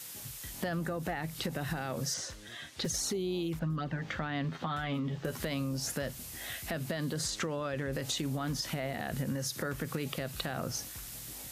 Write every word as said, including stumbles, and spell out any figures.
then go back to the house to see the mother try and find the things that have been destroyed or that she once had in this perfectly kept house.